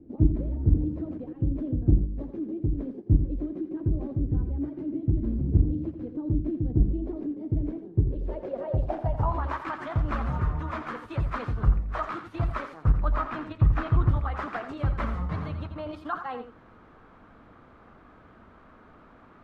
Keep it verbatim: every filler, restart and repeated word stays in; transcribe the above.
Noch ein